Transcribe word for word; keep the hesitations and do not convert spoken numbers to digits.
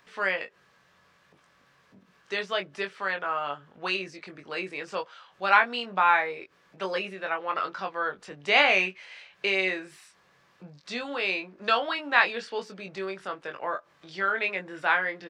different, there's like different uh, ways you can be lazy. And so what I mean by the lazy that I want to uncover today is doing, knowing that you're supposed to be doing something or yearning and desiring to